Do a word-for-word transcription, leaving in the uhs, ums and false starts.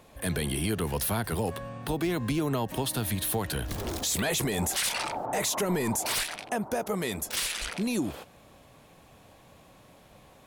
En ben je hierdoor wat vaker op? Probeer Bional Prostavit Forte. Smashmint, Extra Mint en Peppermint. Nieuw.